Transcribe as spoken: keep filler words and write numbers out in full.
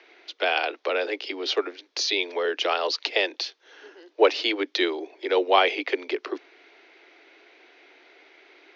bad, but I think he was sort of seeing where Giles Kent, mm-hmm. what he would do, you know, why he couldn't get proof.